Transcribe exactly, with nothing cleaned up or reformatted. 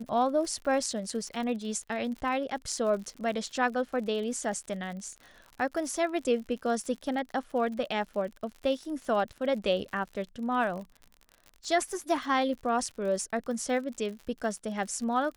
All those persons whose energies are entirely absorbed by the struggle for daily sustenance are conservative because they cannot afford the effort of taking thought for the day after tomorrow. Just as the highly prosperous are conservative because they have small